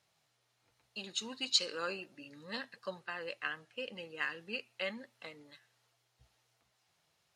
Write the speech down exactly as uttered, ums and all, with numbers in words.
Il giudice Roy Bean compare anche negli albi N n.